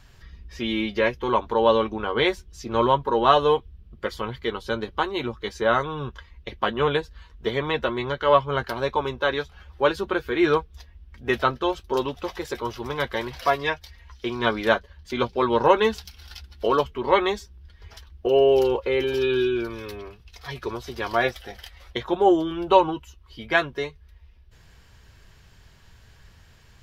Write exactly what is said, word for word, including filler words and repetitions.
Si ya esto lo han probado alguna vez, si no lo han probado, personas que no sean de España y los que sean españoles, déjenme también acá abajo en la caja de comentarios cuál es su preferido de tantos productos que se consumen acá en España en Navidad. Si los polvorrones o los turrones o el... ay, ¿cómo se llama este? Es como un donut gigante.